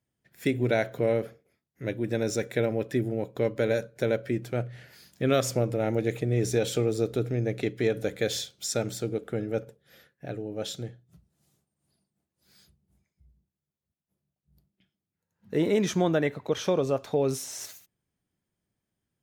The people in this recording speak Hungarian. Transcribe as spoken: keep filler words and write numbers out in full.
figurákkal, meg ugyanezekkel a motivumokkal beletelepítve. Én azt mondanám, hogy aki nézi a sorozatot, mindenképp érdekes szemszög a könyvet elolvasni. Én is mondanék akkor sorozathoz